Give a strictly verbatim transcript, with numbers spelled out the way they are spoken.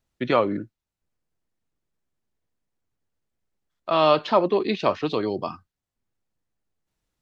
去钓鱼。呃，差不多一小时左右吧。